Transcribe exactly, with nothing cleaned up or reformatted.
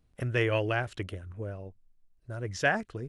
And they all laughed again. Well, not exactly.